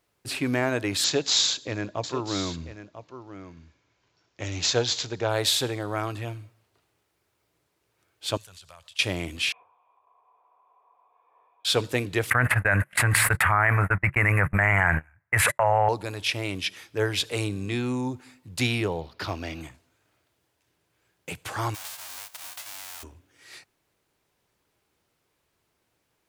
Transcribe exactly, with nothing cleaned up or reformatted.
humanity sits in an upper sits room, in an upper room, and he says to the guys sitting around him, something's about to change. Something different than since the time of the beginning of man is all going to change. There's a new deal coming. A promise.